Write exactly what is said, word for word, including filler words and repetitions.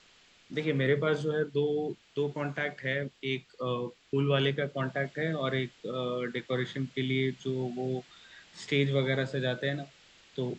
देखिए मेरे पास जो है दो दो कांटेक्ट है। एक फूल वाले का कांटेक्ट है और एक डेकोरेशन के लिए जो वो स्टेज वगैरह सजाते हैं ना, तो